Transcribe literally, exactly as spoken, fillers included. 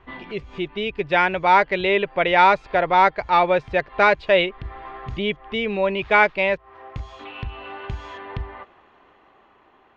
स्थितिक जानबाक लेल प्रयास करबाक आवश्यकता छै, दीप्ति मोनिकाकेँ